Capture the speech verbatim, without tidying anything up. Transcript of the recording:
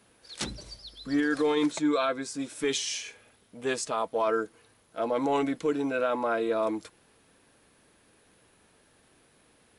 We're going to obviously fish this topwater. Um, I'm going to be putting it on my um,